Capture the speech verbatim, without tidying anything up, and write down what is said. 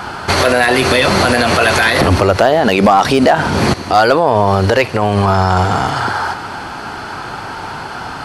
Pananalig ba yun? Pananampalataya? Pananampalataya, nag-ibang akida. Alam mo, direct nung uh,